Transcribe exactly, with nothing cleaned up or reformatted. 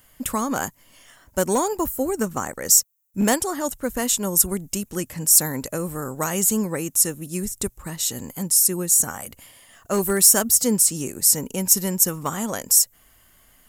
trauma. But long before the virus, mental health professionals were deeply concerned over rising rates of youth depression and suicide, over substance use and incidents of violence.